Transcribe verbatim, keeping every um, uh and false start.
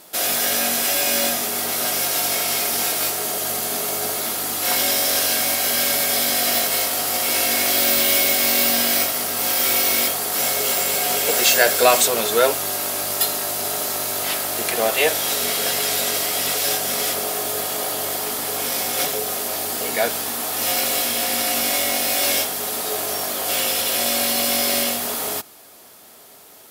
Put the shed gloves on as well. Take it right here. There you go.